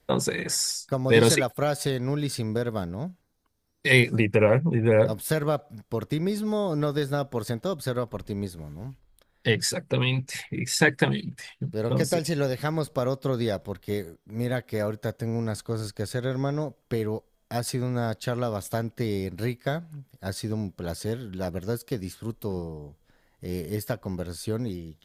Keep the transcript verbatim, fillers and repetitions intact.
Entonces, Como pero dice sí, la frase, nulli sin verba, ¿no? eh, literal, literal, Observa por ti mismo, no des nada por sentado, observa por ti mismo, ¿no? exactamente, exactamente. Pero ¿qué tal Entonces, si lo dejamos para otro día? Porque mira que ahorita tengo unas cosas que hacer, hermano, pero ha sido una charla bastante rica, ha sido un placer. La verdad es que disfruto eh, esta conversación y